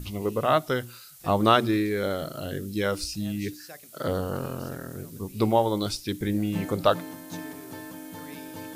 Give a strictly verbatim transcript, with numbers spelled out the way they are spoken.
можна вибирати. А в Наді є всі е, домовленості, прямі контакти.